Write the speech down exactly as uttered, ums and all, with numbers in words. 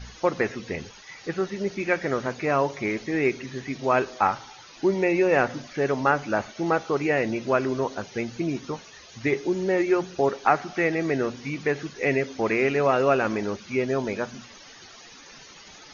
por b sub n. Eso significa que nos ha quedado que f de x es igual a un medio de a sub cero más la sumatoria de n igual uno hasta infinito de un medio por a sub n menos i b sub n por e elevado a la menos i n omega sub.